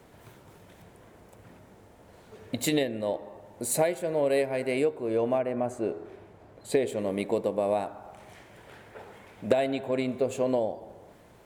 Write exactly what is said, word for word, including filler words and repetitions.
いちねんの最初の礼拝でよく読まれます聖書の御言葉は、第二コリント書の